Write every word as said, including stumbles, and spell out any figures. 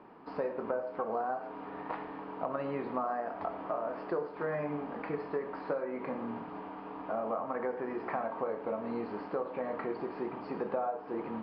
Save the best for last. I'm going to use my uh, steel string acoustic so you can, uh, I'm going to go through these kind of quick, but I'm going to use the steel string acoustic so you can see the dots, so you can